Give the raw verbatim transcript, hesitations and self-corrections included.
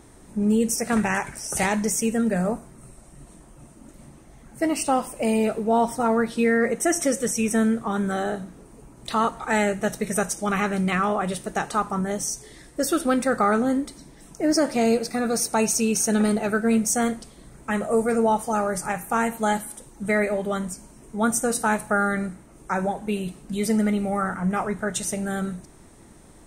needs to come back. Sad to see them go. Finished off a wallflower here. It says 'Tis the Season on the top. Uh, that's because that's the one I have in now. I just put that top on this. This was Winter Garland. It was okay. It was kind of a spicy cinnamon evergreen scent. I'm over the wallflowers. I have five left, very old ones. Once those five burn, I won't be using them anymore. I'm not repurchasing them.